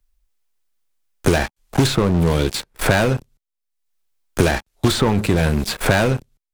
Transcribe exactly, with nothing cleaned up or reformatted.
le, huszonnyolc, fel, le, huszonkilenc, fel,